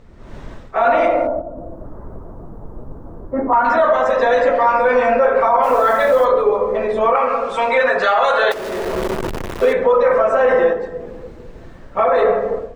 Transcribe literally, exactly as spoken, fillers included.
અને એ પાંજરા પાસે જાય છે, પાંજરાની અંદર ખાવાનું રાખેલું હતું, એની સોરમ સૂંઘીને જવા જાય છે તો એ પોતે ફસાઈ જાય છે. હવે